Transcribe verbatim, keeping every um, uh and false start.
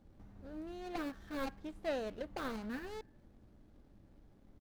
มีราคาพิเศษหรือเปล่านะ